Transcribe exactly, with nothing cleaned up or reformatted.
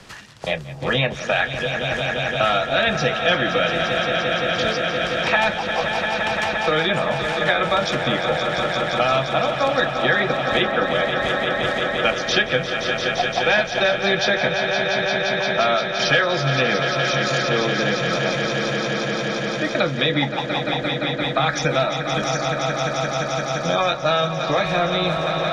and ransacked it. Uh, I didn't take everybody, just half. So, you know, we got a bunch of people. Uh, I don't know where Gary the Baker went. That's chicken. That's definitely a chicken. Uh, Cheryl's nails. She's still getting. Speaking of maybe boxing up. You know what, um, do I have any...